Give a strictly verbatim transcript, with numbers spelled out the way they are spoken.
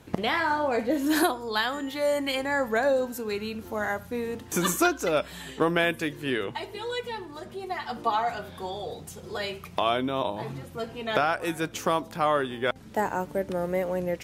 Now we're just lounging in our robes waiting for our food. This is such a romantic view. I feel like I'm looking at a bar of gold. Like, I know. I'm just looking at that is a Trump Tower, you guys. That awkward moment when you're